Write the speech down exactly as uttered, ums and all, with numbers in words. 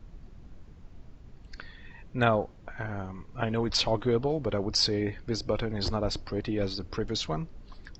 Now, um, I know it's arguable, but I would say this button is not as pretty as the previous one.